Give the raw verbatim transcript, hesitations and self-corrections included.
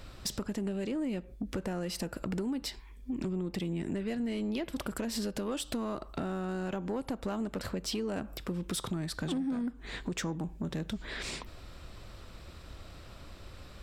Пока ты говорила, я пыталась так обдумать внутренне. Наверное, нет, вот как раз из-за того, что э, работа плавно подхватила, типа, выпускной, скажем угу. так, учебу вот эту.